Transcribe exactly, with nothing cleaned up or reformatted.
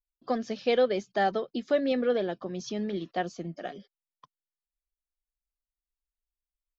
consejero de Estado y fue miembro de la Comisión Militar Central.